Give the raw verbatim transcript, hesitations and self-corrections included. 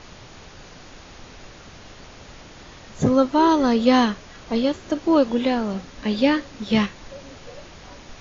Целовала я, а я с тобой гуляла, а я, я.